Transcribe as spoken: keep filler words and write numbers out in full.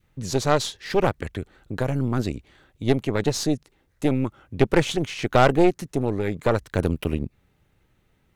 زٕ ساس شُراہ پٮ۪ٹھٕ گرن منٛزٕے ییٚمہِ کہِ وجہ سۭتۍ تِم ڈپریشنٕکۍ شِکار گٔیہِ تہٕ تِمو لٲگۍ غلط قدم تُلٕنۍ۔